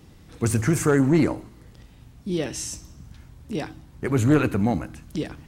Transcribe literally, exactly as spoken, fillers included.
Was the truth very real? Yes. Yeah. It was real at the moment. Yeah.